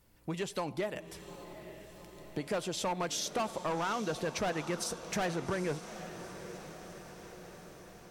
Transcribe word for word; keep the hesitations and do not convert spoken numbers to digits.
We just don't get it. Because there's so much stuff around us that try to get, tries to bring us,